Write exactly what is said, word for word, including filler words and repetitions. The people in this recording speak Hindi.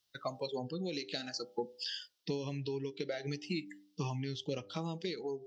कंपास वम्पास वो लेके आना है सबको। तो हम दो लोग के बैग में थी, तो हमने उसको रखा वहाँ पे और